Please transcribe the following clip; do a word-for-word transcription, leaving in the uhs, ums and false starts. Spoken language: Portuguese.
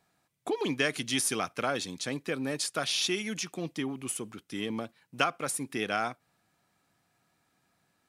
Como o Indec disse lá atrás, gente, a internet está cheio de conteúdo sobre o tema, dá para se inteirar.